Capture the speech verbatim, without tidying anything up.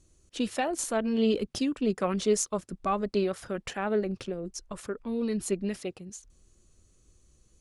She felt suddenly acutely conscious of the poverty of her traveling clothes, of her own insignificance.